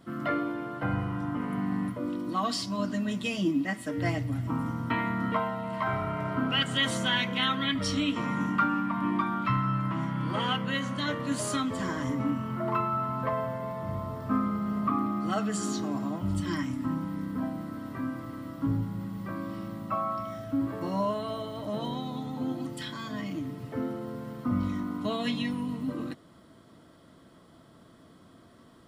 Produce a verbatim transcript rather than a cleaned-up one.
Lost more than we gained. That's a bad one. But this I guarantee. Love is not good sometime. Love is for all time. All time for you.